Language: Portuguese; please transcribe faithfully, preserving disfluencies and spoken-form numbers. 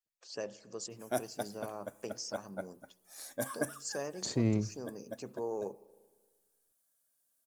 Séries que vocês não precisam pensar muito. Tanto série quanto Sim. filme. Tipo,